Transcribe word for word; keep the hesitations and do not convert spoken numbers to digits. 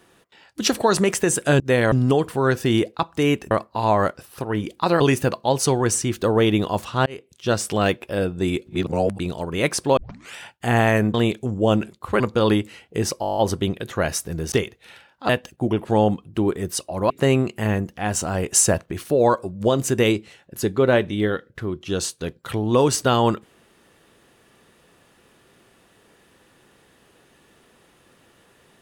Which of course makes this uh, their noteworthy update. There are three other releases that also received a rating of high, just like uh, the being already exploited. And only one critical is also being addressed in this update. Let Google Chrome do its auto thing, and as I said before, once a day, it's a good idea to just uh, close down